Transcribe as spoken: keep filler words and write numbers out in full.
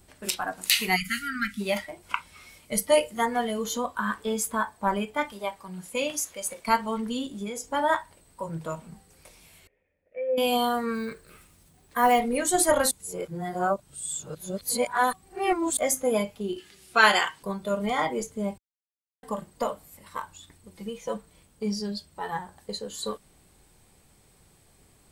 pero para finalizar con el maquillaje estoy dándole uso a esta paleta que ya conocéis, que es de Kat Von D y es para contorno. Eh, a ver, mi uso se resume a este de aquí para contornear y este de aquí para corrector. Fijaos, utilizo esos para esos son